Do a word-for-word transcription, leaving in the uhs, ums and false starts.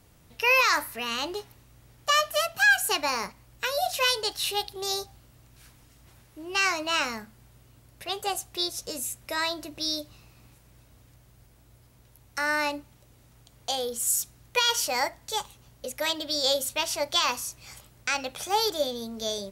Girlfriend? That's impossible. Are you trying to trick me? No, no. Princess Peach is going to be on a special ge- is going to be a special guest on the Play Dating game.